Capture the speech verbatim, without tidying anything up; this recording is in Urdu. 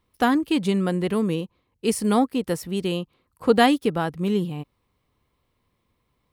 تان کے جن مندروں میں اس نوع کی تصویریں کھدائی کے بعد ملی ہیں ۔